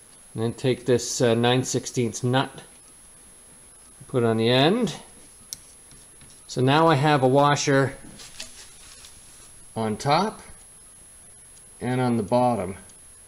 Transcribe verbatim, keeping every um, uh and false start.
And then take this uh, nine sixteenths nut, put it on the end. So now I have a washer on top and on the bottom.